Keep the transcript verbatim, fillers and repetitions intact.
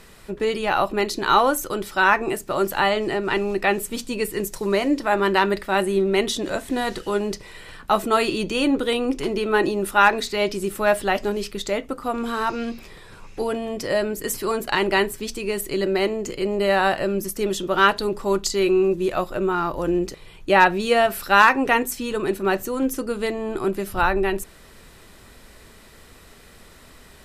Ich bilde ja auch Menschen aus und Fragen ist bei uns allen ähm, ein ganz wichtiges Instrument, weil man damit quasi Menschen öffnet und auf neue Ideen bringt, indem man ihnen Fragen stellt, die sie vorher vielleicht noch nicht gestellt bekommen haben. Und ähm, es ist für uns ein ganz wichtiges Element in der ähm, systemischen Beratung, Coaching, wie auch immer. Und ja, wir fragen ganz viel, um Informationen zu gewinnen und wir fragen ganz